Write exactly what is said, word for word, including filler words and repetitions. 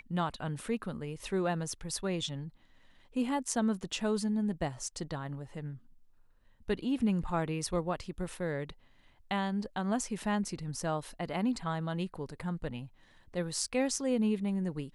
Not unfrequently, through Emma's persuasion, he had some of the chosen and the best to dine with him. But evening parties were what he preferred, and, unless he fancied himself at any time unequal to company, there was scarcely an evening in the week